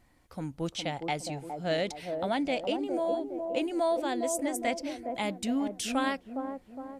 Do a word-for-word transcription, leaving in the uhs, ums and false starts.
kombucha, as you've heard. I wonder any more, any more of our listeners that uh, do try